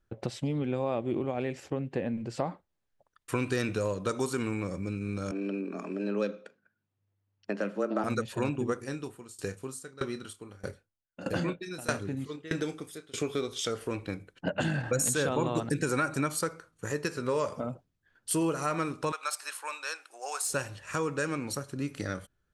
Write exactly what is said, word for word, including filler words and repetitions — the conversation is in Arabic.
التصميم اللي هو بيقولوا عليه الفرونت اند، صح؟ فرونت اند، اه ده جزء من من من من الويب. انت الويب لا عندك مش فرونت هبتدي. وباك اند وفول ستاك. فول ستاك ده بيدرس كل حاجه. الفرونت اند سهل. هبتدي. الفرونت اند ممكن في ست شهور تقدر تشتغل فرونت اند. ان بس شاء الله برضو انا. انت زنقت نفسك في حته اللي هو اه. سوق العمل طالب ناس كتير فرونت اند وهو السهل. حاول دايما، نصيحتي ليك يعني